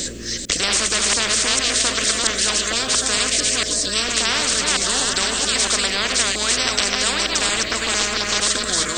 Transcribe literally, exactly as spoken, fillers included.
Crianças devem estar sempre sob supervisão constante e, em caso de dúvida ou risco, a melhor escolha é não entrar e procurar um lugar seguro.